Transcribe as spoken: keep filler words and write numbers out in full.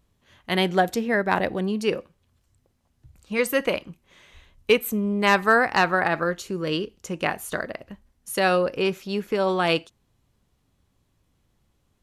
And I'd love to hear about it when you do. Here's the thing. It's never, ever, ever too late to get started. So if you feel like